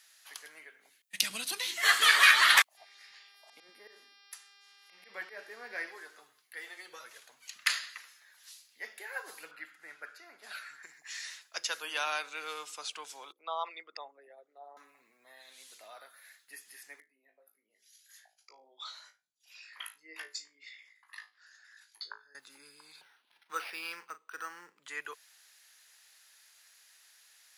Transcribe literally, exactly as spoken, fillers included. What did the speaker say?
फिक्र नहीं करेंगे। क्या बोला तूने? इनके इनके बर्थडे आते हैं मैं गायब हो जाता हूँ, कहीं ना कहीं भाग जाता हूँ। ये क्या मतलब गिफ्ट में बच्चे हैं क्या? अच्छा तो यार फर्स्ट ऑफ ऑल नाम नहीं बताऊंगा यार, नाम मैं नहीं बता रहा, जिस जिसने भी दिए हैं बस दिए हैं। तो ये है जी है जी वसीम अकरम जेडो।